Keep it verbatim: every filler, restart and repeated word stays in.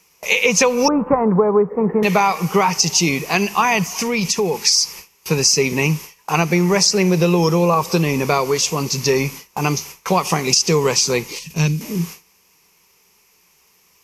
It's a weekend where we're thinking about gratitude. And I had three talks for this evening. And I've been wrestling with the Lord all afternoon about which one to do. And I'm quite frankly still wrestling. Um,